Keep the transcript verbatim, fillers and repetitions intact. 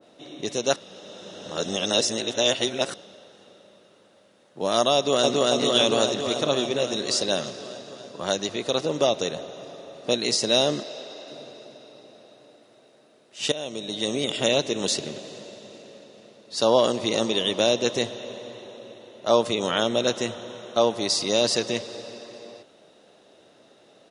يتدخل معنى أسنى لا يحل لك، وأرادوا أن يجعلوا هذه الفكرة في بلاد الإسلام، وهذه فكرة باطلة. فالإسلام شامل لجميع حياة المسلم، سواء في أمر عبادته أو في معاملته أو في سياسته